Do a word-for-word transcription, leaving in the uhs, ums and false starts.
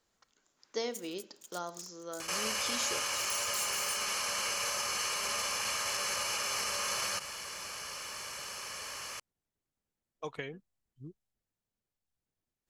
David loves the new t-shirt. Okay. Mhm.